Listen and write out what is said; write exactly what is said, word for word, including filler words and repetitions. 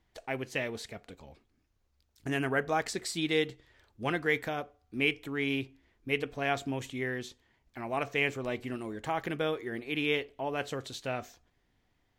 I would say I was skeptical. And then the Red Blacks succeeded, won a Grey Cup, made three, made the playoffs most years. And a lot of fans were like, you don't know what you're talking about. You're an idiot, all that sorts of stuff.